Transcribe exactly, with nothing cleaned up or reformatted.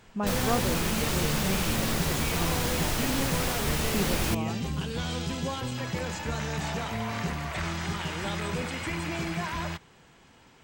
My brother used to make he replied. I love to watch the girl strut her stuff. I love her when she treats me right.